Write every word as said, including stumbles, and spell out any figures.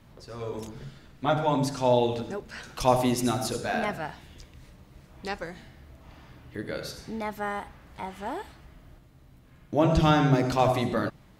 So, my poem's called Nope. Coffee is Not So Bad. Never. Never. Here goes. Never, ever? One time my coffee burned.